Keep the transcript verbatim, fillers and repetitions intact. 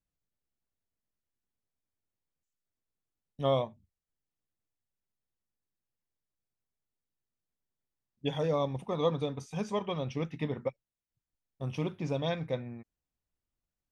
اه، دي حقيقه المفروض كان يتغير من زمان، بس تحس برضه ان انشيلوتي كبر بقى. انشيلوتي زمان كان